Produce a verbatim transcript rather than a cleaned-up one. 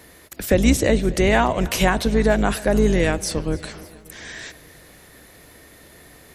verließ er Judäa und kehrte wieder nach Galiläa zurück.